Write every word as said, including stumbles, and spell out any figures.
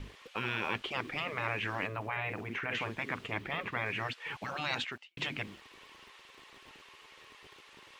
uh, a campaign manager in the way that we traditionally think of campaign managers. We're really a strategic